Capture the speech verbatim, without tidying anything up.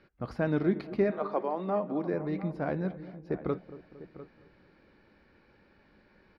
Nach seiner Rückkehr nach Havanna wurde er wegen seiner Separatisten